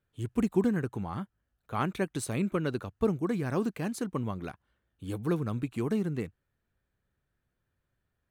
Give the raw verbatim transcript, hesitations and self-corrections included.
இப்படி கூட நடக்குமா! காண்ட்ராக்ட் சைன் பண்ணதுக்கு அப்புறம் கூட யாராவது கேன்ஸல் பண்ணுவாங்களா! எவ்வளவு நம்பிக்கையோட இருந்தேன்.